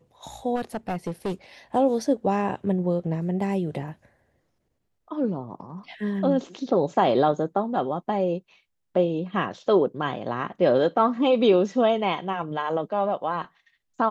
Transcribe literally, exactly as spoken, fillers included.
โคตรสเปซิฟิกแล้วรู้สึกว่ามันเวิร์กนะมันได้อยู่นะอ๋อเหรอใช่เออสงสัยเราจะต้องแบบว่าไปไปหาสูตรใหม่ละเดี๋ยวจะต้องให้บิวช่วยแนะนำละแล้วก็แบบว่า